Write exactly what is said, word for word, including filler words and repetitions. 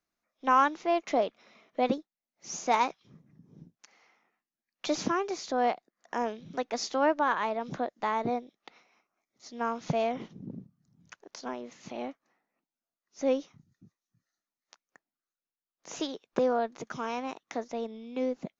Non-fair trade. Ready, set. Just find a store, um, like a store-bought item, put that in. It's not fair. It's not even fair. See? See, they will decline it because they knew that